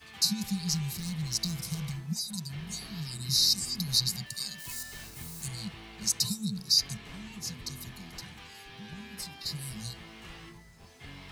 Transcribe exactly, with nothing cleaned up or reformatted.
two thousand five and his depth had the weight of the world on his shoulders as the pipe. And he is telling us in words of difficulty, words of trial,